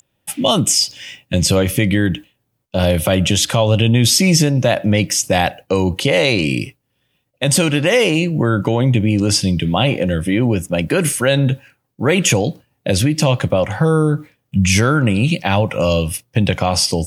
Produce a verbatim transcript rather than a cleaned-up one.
months. And so I figured uh, if I just call it a new season, that makes that okay. And so today we're going to be listening to my interview with my good friend Rachel as we talk about her journey out of Pentecostal